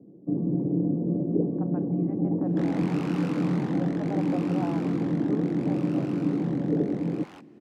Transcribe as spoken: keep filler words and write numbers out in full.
A partir d'aquest termini, es quedarà prendre